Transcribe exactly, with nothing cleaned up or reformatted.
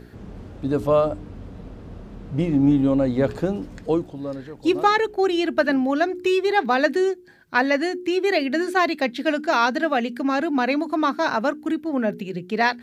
Bir defa bir milyona yakın oy kullanacak olan... இவ்வாறு கூறியிருப்பதன் மூலம் தீவிர வலது அல்லது தீவிர இடதுசாரி கட்சிகளுக்கு ஆதரவு அளிக்குமாறு மறைமுகமாக அவர் குறிப்பு உணர்த்தியிருக்கிறார்.